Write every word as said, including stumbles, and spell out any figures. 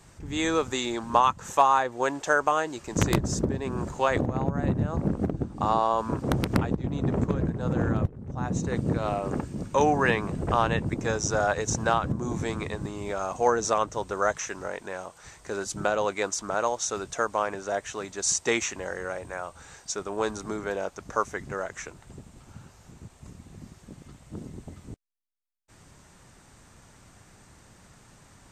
View of the Mach five wind turbine. You can see it's spinning quite well right now. Um, I do need to put another uh, plastic uh, O-ring on it because uh, it's not moving in the uh, horizontal direction right now because it's metal against metal, so the turbine is actually just stationary right now, so the wind's moving at the perfect direction.